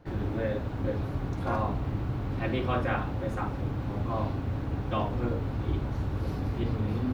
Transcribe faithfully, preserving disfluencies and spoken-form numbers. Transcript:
เลยเลยก็แทนที่เขาจะไปสั่งผมเขาก็ดองเพิ่มอีกทีนึง